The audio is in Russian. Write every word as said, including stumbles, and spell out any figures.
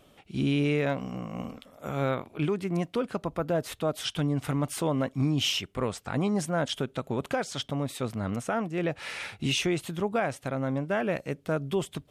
И э, люди не только попадают в ситуацию, что они информационно нищие просто. Они не знают, что это такое. Вот кажется, что мы все знаем. На самом деле еще есть и другая сторона медали. Это доступ